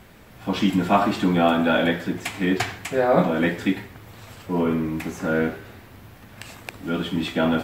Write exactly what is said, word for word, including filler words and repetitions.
verschiedene Fachrichtungen ja in der Elektrizität ja. oder Elektrik und deshalb würde ich mich gerne